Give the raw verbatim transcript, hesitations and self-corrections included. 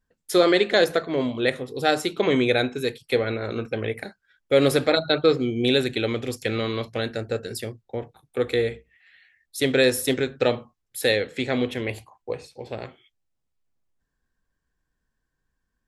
Sudamérica está como lejos, o sea, así como inmigrantes de aquí que van a Norteamérica, pero nos separan tantos miles de kilómetros que no nos ponen tanta atención. Co- Creo que siempre, es- siempre Trump se fija mucho en México, pues, o sea,